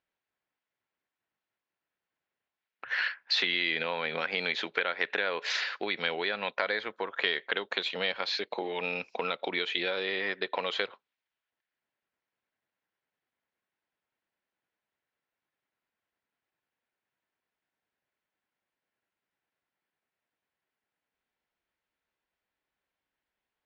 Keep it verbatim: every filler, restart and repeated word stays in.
Sí, no, me imagino, y súper ajetreado. Uy, me voy a anotar eso porque creo que sí me dejaste con, con la curiosidad de, de conocer.